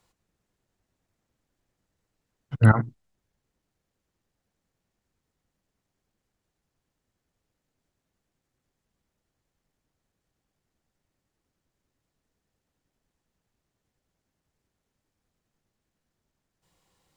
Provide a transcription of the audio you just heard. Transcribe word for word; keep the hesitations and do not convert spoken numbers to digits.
نعم.